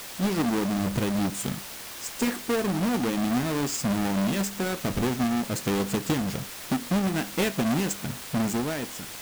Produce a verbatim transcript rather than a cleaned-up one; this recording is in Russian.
ежегодную традицию. С тех пор многое менялось, но место по-прежнему остается тем же. И именно это место называется